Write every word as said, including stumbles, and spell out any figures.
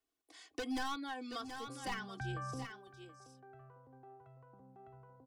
Banana and mustard sandwiches. Sandwiches.